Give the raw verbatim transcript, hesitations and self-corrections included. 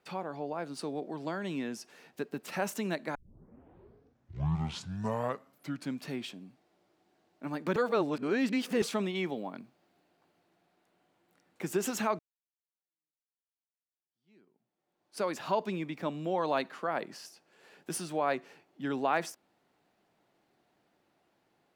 taught our whole lives. And so what we're learning is that the testing that God is not through temptation. And I'm like, but this from the evil one. Because this is how you. It's always helping you become more like Christ. This is why your life